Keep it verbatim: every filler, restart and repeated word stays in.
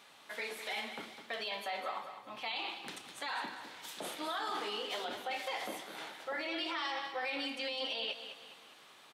free spin for the inside roll, okay? So slowly, it looks like this. We're gonna be have we're gonna be doing a